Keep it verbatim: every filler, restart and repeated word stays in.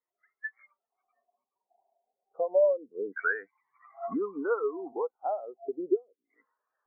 Come on, Brinkley. You know what has to be done.